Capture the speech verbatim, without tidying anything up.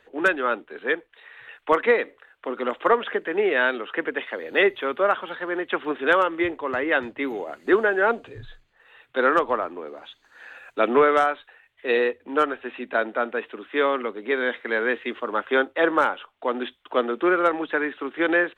un año antes, ¿eh? ¿Por qué? Porque los prompts que tenían, los G P Ts que habían hecho, todas las cosas que habían hecho funcionaban bien con la I A antigua, de un año antes, pero no con las nuevas. Las nuevas eh, no necesitan tanta instrucción, lo que quieren es que les des información. Es más, cuando, cuando tú les das muchas instrucciones,